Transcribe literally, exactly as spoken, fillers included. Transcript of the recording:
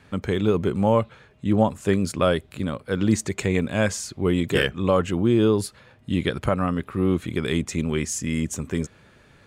and pay a little bit more. You want things like, you know, at least a K and S where you get yeah. larger wheels, you get the panoramic roof, you get the eighteen-way seats and things.